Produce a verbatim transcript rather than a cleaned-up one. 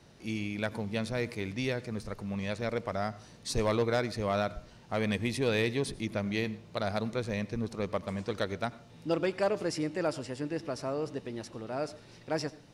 y la confianza de que el día que nuestra comunidad sea reparada se va a lograr y se va a dar a beneficio de ellos y también para dejar un precedente en nuestro departamento del Caquetá. Norbey Caro, presidente de la Asociación de Desplazados de Peñas Coloradas, gracias.